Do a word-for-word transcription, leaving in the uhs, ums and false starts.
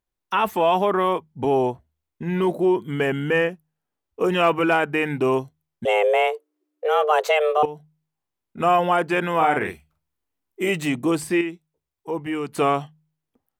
Afọ ọhụrụ bụ nnukwu mmemme onye ọbụla dị ndụ na-eme n'ụbọchị mbụ n'ọnwa Jenụwarị iji gosi obi ụtọ